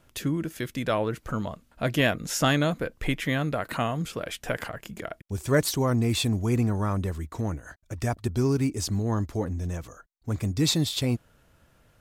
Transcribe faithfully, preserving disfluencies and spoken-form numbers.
two to fifty dollars per month. Again, sign up at patreon.com slash techhockeyguide. With threats to our nation waiting around every corner, adaptability is more important than ever. When conditions change...